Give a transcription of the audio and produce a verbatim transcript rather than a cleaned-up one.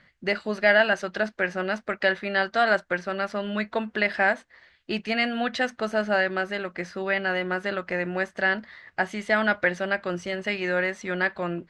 de juzgar a las otras personas, porque al final todas las personas son muy complejas y tienen muchas cosas además de lo que suben, además de lo que demuestran, así sea una persona con cien seguidores y una con